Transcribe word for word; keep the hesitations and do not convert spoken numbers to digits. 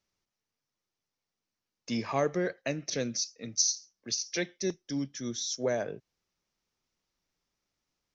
The harbour entrance is restricted due to swell.